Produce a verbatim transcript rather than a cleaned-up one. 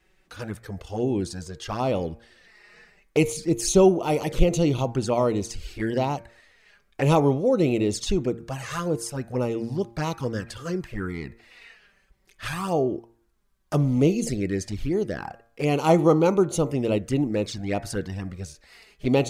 kind of composed as a child. It's it's so, I, I can't tell you how bizarre it is to hear that and how rewarding it is too, but but how it's like when I look back on that time period, how amazing it is to hear that. And I remembered something that I didn't mention in the episode to him because he mentioned